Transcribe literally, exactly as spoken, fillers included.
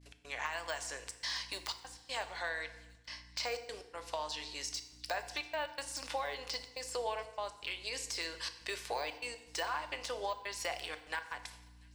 in your adolescence, you possibly have heard chasing waterfalls you're used to. That's because it's important to chase the waterfalls you're used to before you dive into waters that you're not